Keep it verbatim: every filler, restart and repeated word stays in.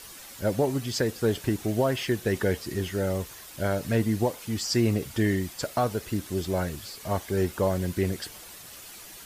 Uh, what would you say to those people? Why should they go to Israel? Uh, maybe what you've seen it do to other people's lives after they've gone and been exposed?